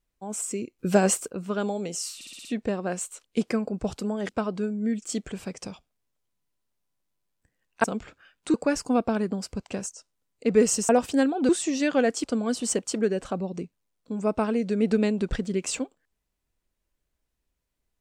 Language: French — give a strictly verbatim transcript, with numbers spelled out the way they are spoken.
c'est vaste, vraiment, mais super vaste. Et qu'un comportement est par de multiples facteurs. Simple, tout quoi est-ce qu'on va parler dans ce podcast ? Eh bien, c'est ça. Alors finalement, de tout sujet relativement insusceptible d'être abordé. On va parler de mes domaines de prédilection,